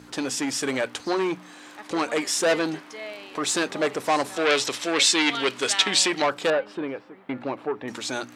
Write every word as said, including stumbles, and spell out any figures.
Tennessee sitting at twenty point eight seven percent to make the Final Four as the four seed, with the two seed Marquette sitting at sixteen point one four percent.